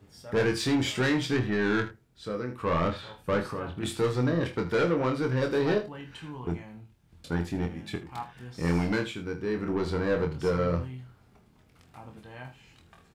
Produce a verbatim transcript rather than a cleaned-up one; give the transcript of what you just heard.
that it seems strange to hear Southern Cross by Crosby, Stills and Nash, but they're the ones that had the hit. Blade Tool again. nineteen eighty-two. And, and we mentioned that David was an avid uh, out of the dash.